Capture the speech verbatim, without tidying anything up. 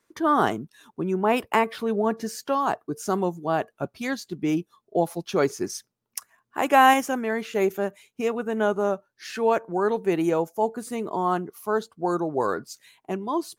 time when you might actually want to start with some of what appears to be awful choices. Hi guys, I'm Mary Schaefer here with another short Wordle video focusing on first Wordle words. And most